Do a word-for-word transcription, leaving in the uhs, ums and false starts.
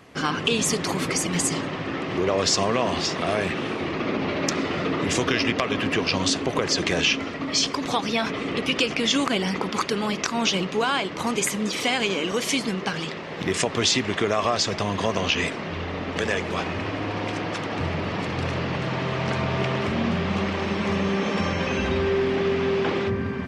Et il se trouve que c'est ma sœur. De la ressemblance, ah ouais. Il faut que je lui parle de toute urgence. Pourquoi elle se cache? J'y comprends rien. Depuis quelques jours, elle a un comportement étrange. Elle boit, elle prend des somnifères et elle refuse de me parler. Il est fort possible que Lara soit en grand danger. Venez avec moi.